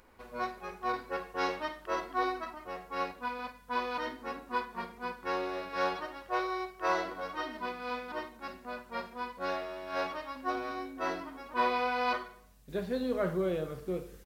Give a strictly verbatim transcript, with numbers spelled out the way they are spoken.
C'est assez dur à jouer, hein, parce que